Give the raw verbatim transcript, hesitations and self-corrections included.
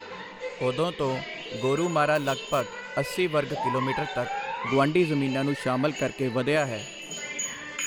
ਉਦੋਂ ਤੋਂ ਗੋਰੂਮਾਰਾ ਲਗਭਗ ਅੱਸੀ ਵਰਗ ਕਿਲੋਮੀਟਰ ਤੱਕ ਗੁਆਂਢੀ ਜ਼ਮੀਨਾਂ ਨੂੰ ਸ਼ਾਮਲ ਕਰਕੇ ਵਧਿਆ ਹੈ।